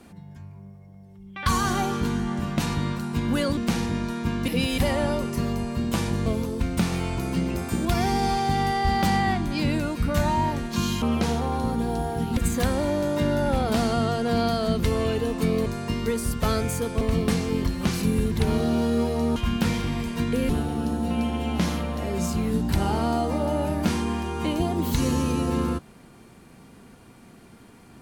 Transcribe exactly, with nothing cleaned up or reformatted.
I will be built when you crash on a it's unavoidable, responsible. You don't it as you cower in fear.